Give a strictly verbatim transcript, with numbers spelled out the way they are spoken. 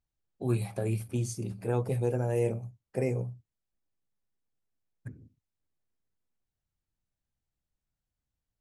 Uy, está difícil. Creo que es verdadero. Creo.